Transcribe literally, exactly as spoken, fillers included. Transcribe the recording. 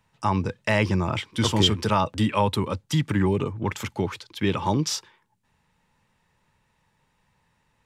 aan de eigenaar. Dus okay. van zodra die auto uit die periode wordt verkocht, tweedehands,